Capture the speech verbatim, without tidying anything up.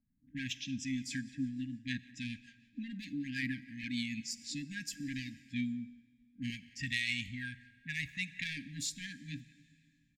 questions answered to a little bit, uh, a little bit wider audience. So that's what I'll do uh, today here. And I think uh, we'll start with